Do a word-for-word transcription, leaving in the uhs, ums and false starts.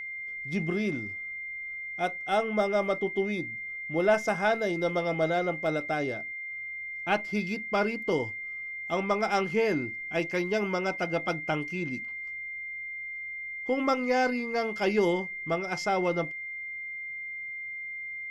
Jibril at ang mga matutuwid mula sa hanay ng mga mananampalataya. At higit pa rito, ang mga anghel ay kanyang mga tagapagtangkilik. Kung mangyari ngang kayo, mga asawa ng